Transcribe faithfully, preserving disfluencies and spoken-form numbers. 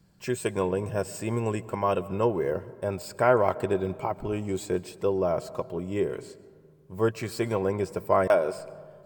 True signaling has seemingly come out of nowhere and skyrocketed in popular usage the last couple years. Virtue signaling is defined as